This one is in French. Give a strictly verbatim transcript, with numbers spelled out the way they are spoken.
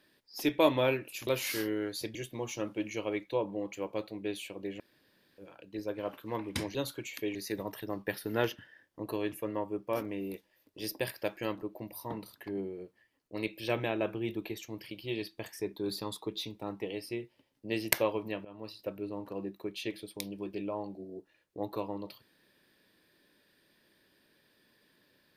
C'est pas mal. Tu vois, je, c'est juste moi, je suis un peu dur avec toi. Bon, tu vas pas tomber sur des gens euh, désagréables que moi, mais bon, j'aime bien ce que tu fais. J'essaie de rentrer dans le personnage. Encore une fois, ne m'en veux pas, mais j'espère que tu as pu un peu comprendre que on n'est jamais à l'abri de questions tricky. J'espère que cette euh, séance coaching t'a intéressé. N'hésite pas à revenir vers moi si tu as besoin encore d'être coaché, que ce soit au niveau des langues ou, ou encore en autre.